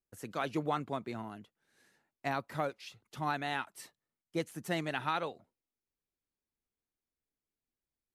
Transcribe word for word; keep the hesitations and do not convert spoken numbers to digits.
I said, guys, you're one point behind. Our coach, timeout, gets the team in a huddle.